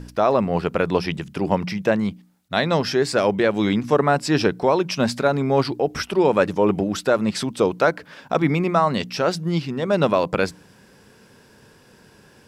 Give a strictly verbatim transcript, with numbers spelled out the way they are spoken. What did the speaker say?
stále môže predložiť v druhom čítaní. Najnovšie sa objavujú informácie, že koaličné strany môžu obštruovať voľbu ústavných sudcov tak, aby minimálne časť z nich nemenoval prezident.